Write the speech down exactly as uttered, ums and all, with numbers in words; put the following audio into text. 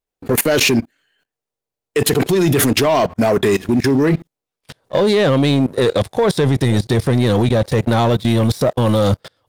profession, it's a completely different job nowadays. Wouldn't you agree? Oh yeah, I mean, of course everything is different. You know, we got technology on the on the